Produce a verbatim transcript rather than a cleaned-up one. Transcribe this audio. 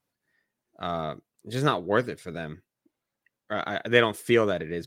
uh, it's just not worth it for them. I, they don't feel that it is